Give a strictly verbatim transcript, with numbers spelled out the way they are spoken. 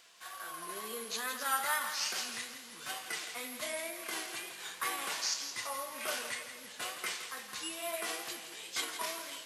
Times I've asked you, and then I asked you over again. You only